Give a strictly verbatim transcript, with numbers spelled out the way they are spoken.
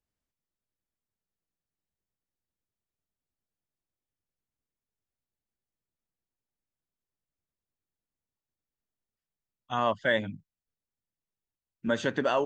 اه فاهم. مش هتبقى